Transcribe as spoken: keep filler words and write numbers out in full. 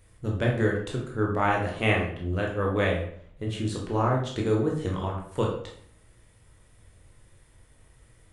The beggar took her by the hand and led her away, and she was obliged to go with him on foot.